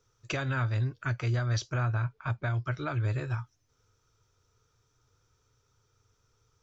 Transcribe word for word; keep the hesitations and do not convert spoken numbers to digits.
que anaven aquella vesprada a peu per l'Albereda.